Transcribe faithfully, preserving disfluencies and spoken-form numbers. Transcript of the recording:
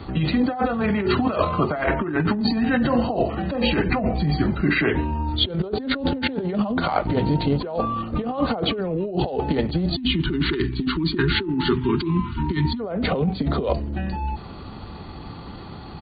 已添加单位列出的，可在个人中心认证后再选中进行退税。选择接收退税的银行卡，点击提交，银行卡确认无误后，点击继续退税即出现税务审核中，点击完成即可。